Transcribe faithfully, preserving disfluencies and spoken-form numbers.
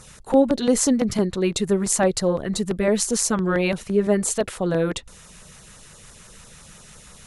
Corbett listened intently to the recital and to the barrister's summary of the events that followed.